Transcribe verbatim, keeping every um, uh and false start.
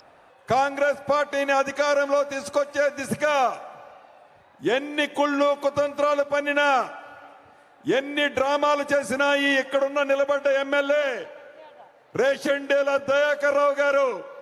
కాంగ్రెస్ పార్టీని అధికారంలో తీసుకొచ్చే దిశగా ఎన్ని కుళ్ళు కుతంత్రాలు పన్నినా, ఎన్ని డ్రామాలు చేసినా ఈ ఇక్కడున్న నిలబడ్డ MLA ration dealer Dayakar Rao గారు